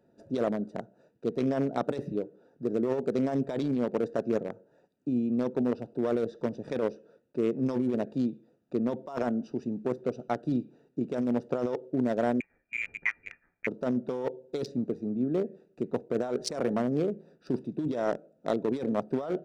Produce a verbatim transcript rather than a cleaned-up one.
Castilla-La Mancha, que tengan aprecio, desde luego que tengan cariño por esta tierra, y no como los actuales consejeros que no viven aquí, que no pagan sus impuestos aquí y que han demostrado una gran... Por tanto, es imprescindible que Cospedal se arremangue, sustituya al gobierno actual